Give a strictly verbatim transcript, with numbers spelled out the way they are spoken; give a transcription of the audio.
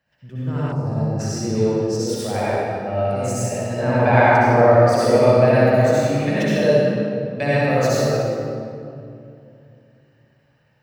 Do not consider subscribe uh, instead. And now back to our sort of Bennett cartoon. You mentioned that Bennett cartoon